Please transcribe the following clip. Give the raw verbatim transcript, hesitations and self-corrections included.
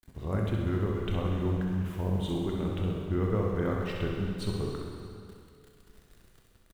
breite Bürgerbeteiligung in Form sogenannter Bürgerwerkstätten zurück.